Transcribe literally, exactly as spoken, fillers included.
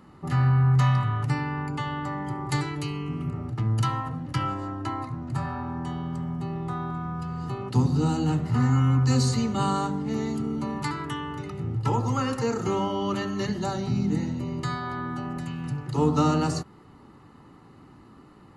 Toda la gente es imagen, todo el terror en el aire, todas las